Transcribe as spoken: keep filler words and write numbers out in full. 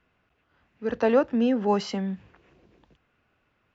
вертолет ми восемь